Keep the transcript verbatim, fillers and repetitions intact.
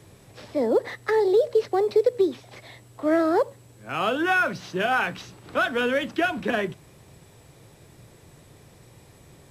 So, I'll leave this one to the beasts. Grub? I love snacks. I'd rather eat gum cake.